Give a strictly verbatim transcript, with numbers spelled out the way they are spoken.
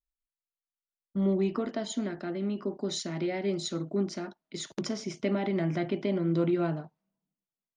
Mugikortasun akademikoko sarearen sorkuntza hezkuntza sistemaren aldaketen ondorioa da.